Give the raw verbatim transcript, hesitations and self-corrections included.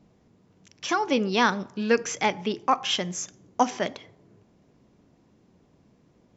Kelvin Young looks at the options offered.